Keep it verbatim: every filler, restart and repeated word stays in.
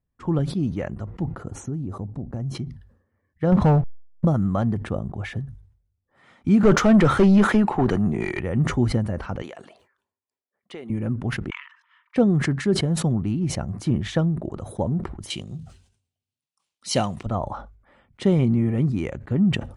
出了一眼的不可思议和不甘心，然后慢慢的转过身，一个穿着黑衣黑裤的女人出现在他的眼里。这女人不是别人，正是之前送李想进山谷的黄浦晴。想不到啊，这女人也跟着了。